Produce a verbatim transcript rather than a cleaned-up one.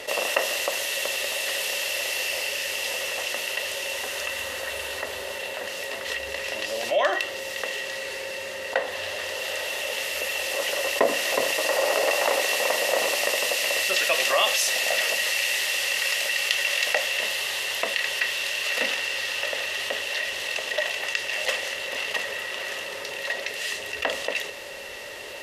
Just a couple drops.